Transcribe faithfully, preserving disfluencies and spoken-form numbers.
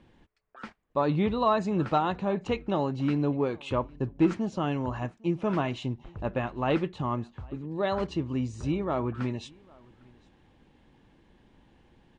By utilising the barcode technology in the workshop, the business owner will have information about labour times with relatively zero administration.